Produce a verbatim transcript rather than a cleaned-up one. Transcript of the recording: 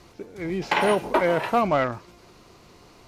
This help a hammer